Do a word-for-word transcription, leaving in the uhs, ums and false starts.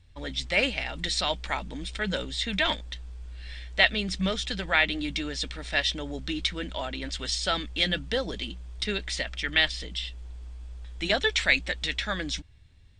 knowledge they have to solve problems for those who don't. That means most of the writing you do as a professional will be to an audience with some inability to accept your message. The other trait that determines